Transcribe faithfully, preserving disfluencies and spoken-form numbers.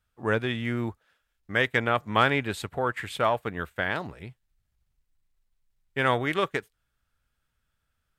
whether you make enough money to support yourself and your family. You know, we look at